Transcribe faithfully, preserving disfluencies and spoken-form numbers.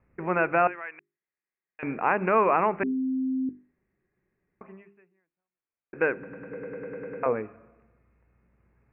people in that valley right now, and I know, I don't think, how can you sit here and tell me that valley?